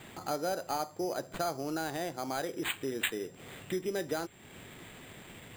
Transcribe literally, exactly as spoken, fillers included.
अगर आपको अच्छा होना है हमारे इस तेल से, क्योंकि मैं जान